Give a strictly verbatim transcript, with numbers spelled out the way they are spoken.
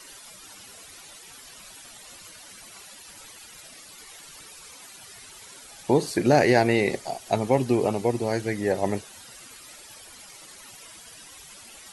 بص، لا يعني انا برضو انا برضو عايز اجي اعمل